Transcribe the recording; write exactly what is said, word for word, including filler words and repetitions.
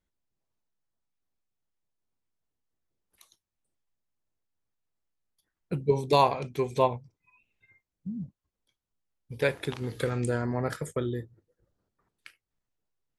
الضفدع الضفدع. متأكد من الكلام ده يا عم، وانا اخاف ولا ايه؟